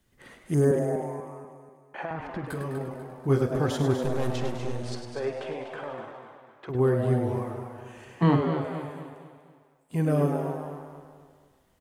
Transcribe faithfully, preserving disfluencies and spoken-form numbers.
You have to go where the person with dementia is. They can't come to where you are. Mm. You know,